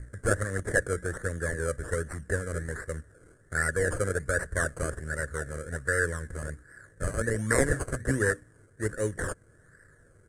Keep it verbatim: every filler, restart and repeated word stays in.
Definitely check out those Filmed Angle episodes. You don't want to miss them. Uh, they are some of the best podcasting that I've heard in a, in a very long time. Uh, and they managed to do it without